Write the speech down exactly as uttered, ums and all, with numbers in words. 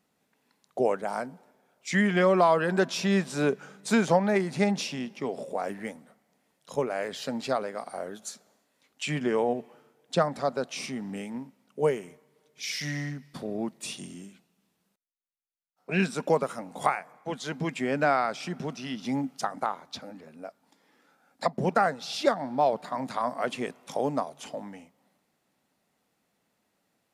果然，拘留老人的妻子自从那一天起就怀孕了，后来生下了一个儿子。拘留将他的取名为须菩提。日子过得很快，不知不觉呢，须菩提已经长大成人了。他不但相貌堂堂，而且头脑聪明。